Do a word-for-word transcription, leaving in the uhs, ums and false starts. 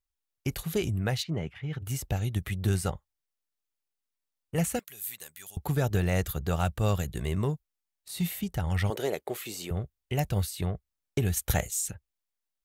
et trouvait une machine à écrire disparue depuis deux ans. La simple vue d'un bureau couvert de lettres, de rapports et de mémos suffit à engendrer la confusion, la tension et le stress.